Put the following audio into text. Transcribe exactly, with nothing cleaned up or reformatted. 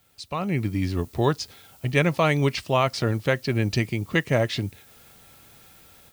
Responding to these reports, identifying which flocks are infected and taking quick action